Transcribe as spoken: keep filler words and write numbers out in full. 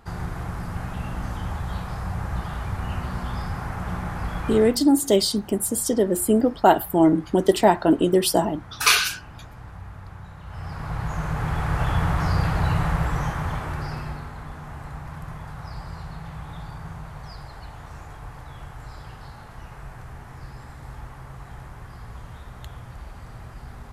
The original station consisted of a single platform with a track on either side.